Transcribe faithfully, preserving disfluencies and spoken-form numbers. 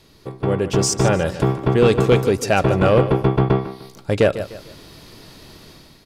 were to just kind of really quickly tap a note, I get